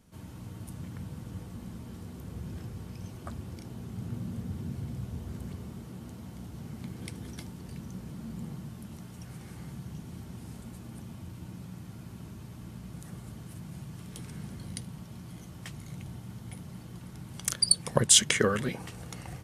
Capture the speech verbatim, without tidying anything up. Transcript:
Quite securely.